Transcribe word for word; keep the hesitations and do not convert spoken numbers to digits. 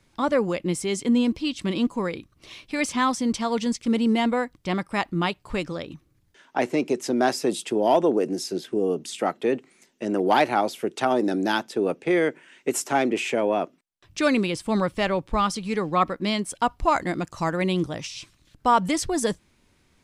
other witnesses in the impeachment inquiry. Here's House Intelligence Committee member, Democrat Mike Quigley. I think it's a message to all the witnesses who obstructed in the White House for telling them not to appear. It's time to show up. Joining me is former federal prosecutor Robert Mintz, a partner at McCarter and English. Bob, this was a